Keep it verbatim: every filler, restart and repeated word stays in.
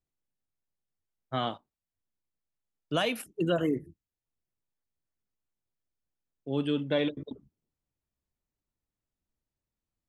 हाँ। Life is a race. वो जो डायलॉग।